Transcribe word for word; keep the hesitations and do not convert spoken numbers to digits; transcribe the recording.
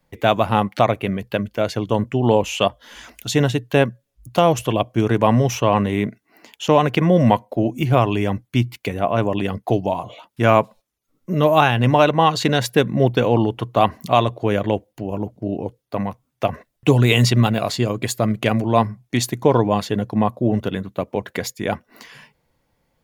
Tämä vähän tarkemmin, että mitä sieltä on tulossa. Siinä sitten taustalla pyörivä musa, niin se on ainakin mun makkuun ihan liian pitkä ja aivan liian kovalla. Ja no äänimaailma siinä sitten muuten ollut tota alkua ja loppua lukuun ottamatta. Tuo oli ensimmäinen asia oikeastaan, mikä mulla pisti korvaan siinä, kun mä kuuntelin tota podcastia.